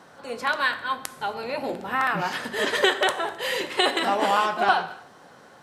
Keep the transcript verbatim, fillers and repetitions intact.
ตื่นเช้ามาเอ้าเราไม่ห่มผ้าละเราว่า